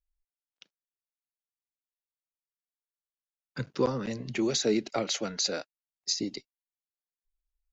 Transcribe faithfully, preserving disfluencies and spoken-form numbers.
Actualment juga cedit al Swansea City.